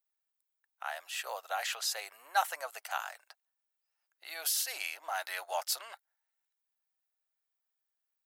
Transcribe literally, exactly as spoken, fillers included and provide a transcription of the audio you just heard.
I am sure that I shall say nothing of the kind. You see, my dear Watson,